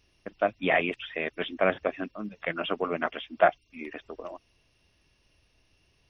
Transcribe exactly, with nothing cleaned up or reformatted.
y ahí se presenta la situación donde que no se vuelven a presentar y dices tú, bueno,